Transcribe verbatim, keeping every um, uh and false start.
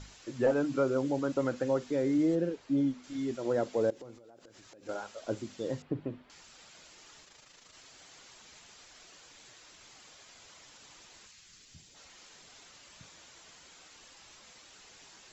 Ya dentro de un momento me tengo que ir y, y no voy a poder consolarte si estás llorando. Así que